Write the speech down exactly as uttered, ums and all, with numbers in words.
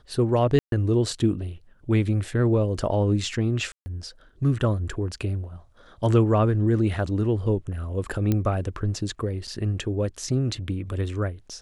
So Robin and little Stutely, waving farewell to all these strange friends, moved on towards Gamewell, although Robin really had little hope now of coming by the prince's grace into what seemed to be but his rights.